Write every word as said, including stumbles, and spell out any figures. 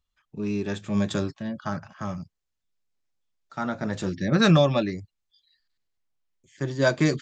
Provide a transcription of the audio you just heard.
वही रेस्टोरेंट में चलते हैं, खाना, हाँ, खाना खाने चलते हैं वैसे नॉर्मली। फिर जाके